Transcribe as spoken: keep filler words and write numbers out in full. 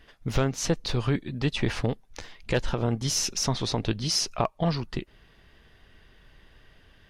vingt-sept rue d'Étueffont, quatre-vingt-dix, cent soixante-dix à Anjoutey